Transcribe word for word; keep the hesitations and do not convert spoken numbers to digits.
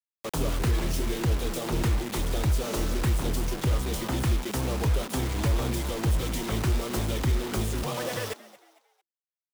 Решили лето, тому не будет конца. Разберись на кучу красных и безликих провокаций. Мало никого с такими думами закинулись в